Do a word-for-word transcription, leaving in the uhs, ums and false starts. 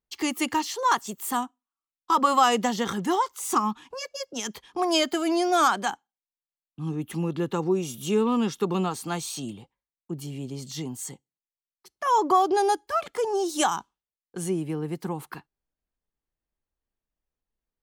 кашлатится, а бывает даже рвется. Нет-нет-нет, мне этого не надо». «Но ведь мы для того и сделаны, чтобы нас носили», — удивились джинсы. «Кто угодно, но только не я», — заявила ветровка.